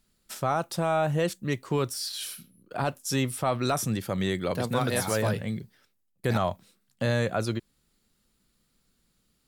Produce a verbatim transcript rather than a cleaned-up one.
Vater, helft mir kurz, hat sie verlassen, die Familie, glaube ich. Da ne? war Mit zwei Jahren. Genau. Ja. Äh, also